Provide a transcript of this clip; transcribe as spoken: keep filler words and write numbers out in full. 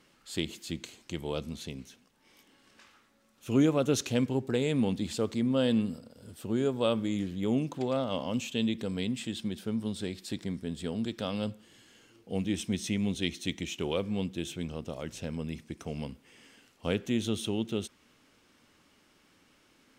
sechzig geworden sind. Früher war das kein Problem und ich sage immer, ein, früher war, wie ich jung war, ein anständiger Mensch ist mit fünfundsechzig in Pension gegangen und ist mit siebenundsechzig gestorben und deswegen hat er Alzheimer nicht bekommen. Heute ist es so, dass